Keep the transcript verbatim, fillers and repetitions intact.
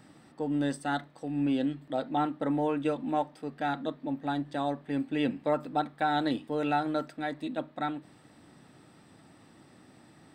cùng nơi sát không miến đòi ban promo dọc mọc thưa ca đốt bom plan chào phim phim. Protibát ca này vừa lang nợ ngày tí đập ram